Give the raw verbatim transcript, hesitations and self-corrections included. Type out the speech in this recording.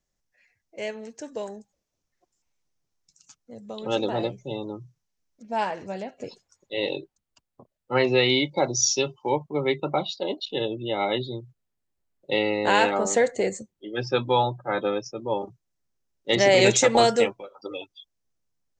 É muito bom. É bom Vale, vale a demais. pena. Vale, vale a pena. É, mas aí, cara, se você for, aproveita bastante a viagem. Ah, É, com certeza. e vai ser bom, cara, vai ser bom. E aí você É, eu pretende te ficar quanto mando. tempo, exatamente?